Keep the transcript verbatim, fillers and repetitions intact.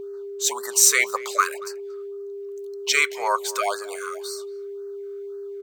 so we can save the planet. Jay Parks dies in a house.